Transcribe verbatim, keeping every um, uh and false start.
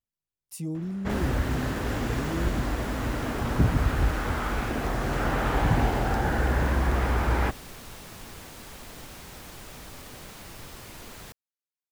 ti orílẹ̀-èdè